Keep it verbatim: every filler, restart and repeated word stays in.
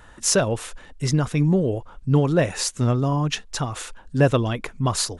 itself is nothing more nor less than a large, tough, leather-like muscle.